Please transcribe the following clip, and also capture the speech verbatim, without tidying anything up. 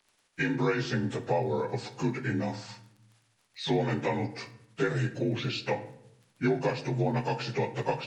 Embracing the Power of Good Enough. Suomentanut Terhi Kuusisto. Julkaistu vuonna kaksituhattakaksi.